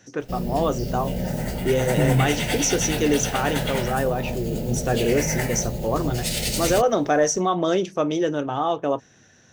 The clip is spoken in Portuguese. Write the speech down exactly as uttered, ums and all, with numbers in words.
super famosa e tal. E é, é mais difícil, assim, que eles parem pra usar, eu acho, o Instagram, assim, dessa forma, né? Mas ela não, parece uma mãe de família normal, que ela